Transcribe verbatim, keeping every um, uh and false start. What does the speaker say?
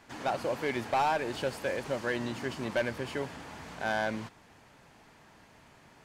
that sort of food is bad, it's just that it's not very nutritionally beneficial. Um,